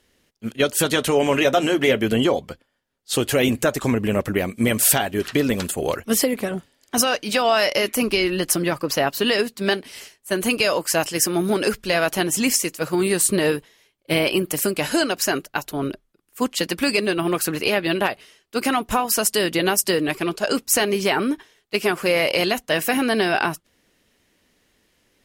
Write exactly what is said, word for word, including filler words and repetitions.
Jag, för att jag tror om hon redan nu blir erbjuden jobb så tror jag inte att det kommer att bli några problem med en färdig utbildning om två år. Vad säger du, Karo? Alltså jag eh, tänker lite som Jakob säger, absolut. Men sen tänker jag också att liksom, om hon upplever att hennes livssituation just nu eh, inte funkar hundra procent, att hon fortsätter plugga nu när hon också blivit erbjuden där. Då kan hon pausa studierna, studierna kan hon ta upp sen igen. Det kanske är lättare för henne nu att